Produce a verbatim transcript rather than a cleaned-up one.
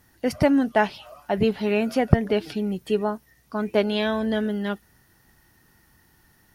Este montaje, a diferencia del definitivo, contenía una menor complejidad.